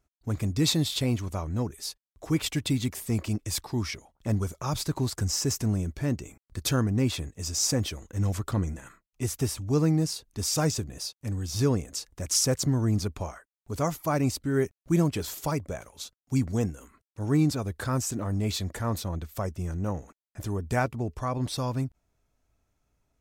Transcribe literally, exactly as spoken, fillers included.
When conditions change without notice, quick strategic thinking is crucial. And with obstacles consistently impending, determination is essential in overcoming them. It's this willingness, decisiveness, and resilience that sets Marines apart. With our fighting spirit, we don't just fight battles, we win them. Marines are the constant our nation counts on to fight the unknown. And through adaptable problem solving,